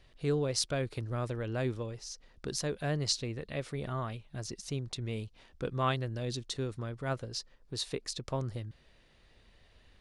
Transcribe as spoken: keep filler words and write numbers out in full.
He always spoke in rather a low voice, but so earnestly that every eye, as it seemed to me, but mine and those of two of my brothers, was fixed upon him.